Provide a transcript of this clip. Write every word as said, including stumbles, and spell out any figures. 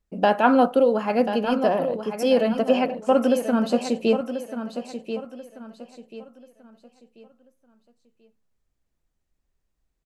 بقت عاملة طرق وحاجات جديدة كتير. انت في حاجات برضو لسه ما مشيتش فيها.